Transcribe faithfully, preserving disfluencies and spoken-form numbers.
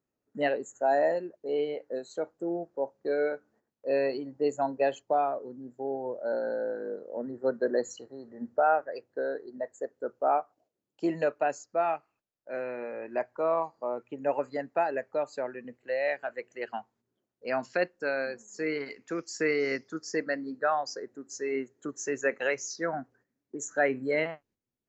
Israël et euh, surtout pour que euh, il désengage pas au niveau, euh, au niveau de la Syrie d'une part et qu'il n'accepte pas, qu'il ne passe pas euh, l'accord, euh, qu'il ne revienne pas à l'accord sur le nucléaire avec l'Iran. Et en fait, euh, c'est, toutes, ces, toutes ces manigances et toutes ces, toutes ces agressions israéliennes